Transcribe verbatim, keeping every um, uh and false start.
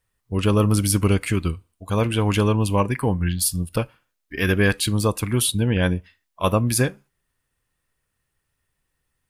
Hocalarımız bizi bırakıyordu. O kadar güzel hocalarımız vardı ki on birinci sınıfta. Bir edebiyatçımızı hatırlıyorsun değil mi? Yani adam bize